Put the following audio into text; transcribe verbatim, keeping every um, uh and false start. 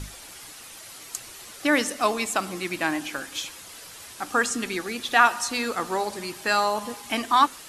There is always something to be done in church, a person to be reached out to, a role to be filled, and often